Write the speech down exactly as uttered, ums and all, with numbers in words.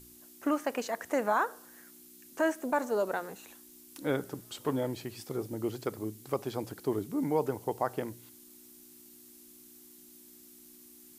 plus jakieś aktywa, to jest bardzo dobra myśl. To przypomniała mi się historia z mojego życia, to był dwa tysiące któryś. Byłem młodym chłopakiem.